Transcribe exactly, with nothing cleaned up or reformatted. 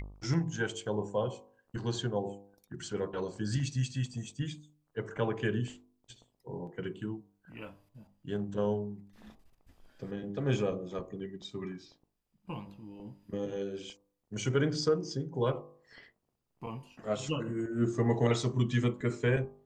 conjunto de gestos que ela faz e relacioná-los. E perceber, ok, ela fez isto, isto, isto, isto, isto, é porque ela quer isto, ou quer aquilo. Yeah, yeah. E então, também, também já, já aprendi muito sobre isso. Pronto, bom. Mas, mas super interessante, sim, claro. Pronto. Acho que foi uma conversa produtiva de café.